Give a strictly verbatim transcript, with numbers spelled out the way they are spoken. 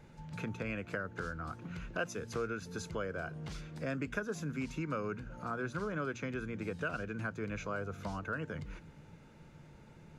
contain a character or not. That's it. So it'll just display that. And because it's in V T mode, uh, there's really no other changes that need to get done. I didn't have to initialize a font or anything.